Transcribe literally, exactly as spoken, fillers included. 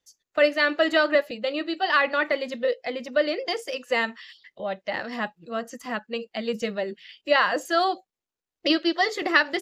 For example, geography. Then you people are not eligible eligible in this exam. What uh, hap- what's it happening? Eligible. Yeah. So you people should have this